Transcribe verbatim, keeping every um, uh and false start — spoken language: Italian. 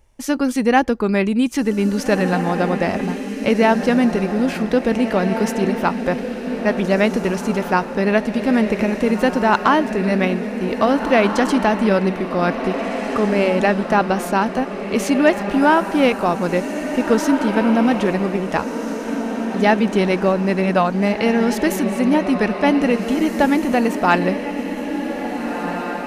Esso è considerato come l'inizio dell'industria della moda moderna ed è ampiamente riconosciuto per l'iconico stile flapper. L'abbigliamento dello stile flapper era tipicamente caratterizzato da altri elementi, oltre ai già citati orli più corti, come la vita abbassata e silhouette più ampie e comode, che consentivano una maggiore mobilità. Gli abiti e le gonne delle donne erano spesso disegnati per pendere direttamente dalle spalle.